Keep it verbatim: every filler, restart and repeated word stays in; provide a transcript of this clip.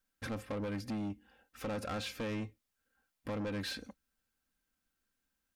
paramedics die vanuit A S V paramedics